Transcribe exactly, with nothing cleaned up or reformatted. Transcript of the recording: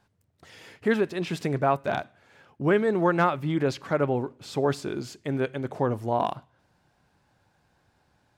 Here's what's interesting about that. Women were not viewed as credible sources in the, in the court of law.